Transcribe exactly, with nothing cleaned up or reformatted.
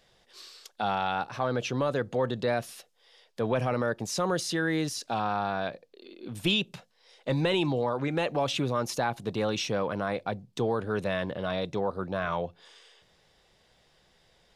Uh, How I Met Your Mother, Bored to Death, the Wet Hot American Summer series, uh, Veep, and many more. We met while she was on staff at The Daily Show, and I adored her then, and I adore her now.